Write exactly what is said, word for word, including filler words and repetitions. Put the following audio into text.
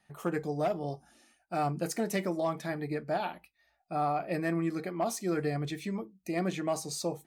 critical level, um, that's going to take a long time to get back. Uh, and then when you look at muscular damage, if you damage your muscles so